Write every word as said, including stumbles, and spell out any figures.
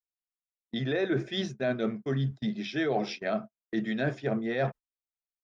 Il est le fils d'un homme politique géorgien et d'une infirmière.